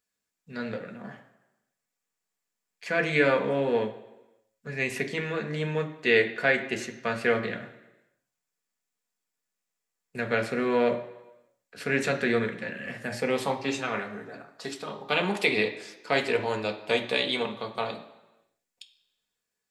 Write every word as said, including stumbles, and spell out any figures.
なんだろうな。キャリアを、別に責任持って書いて出版してるわけじゃん。だからそれを、それちゃんと読むみたいなね。だからそれを尊敬しながら読むみたいな。適当、お金目的で書いてる本だと大体いいもの書かない。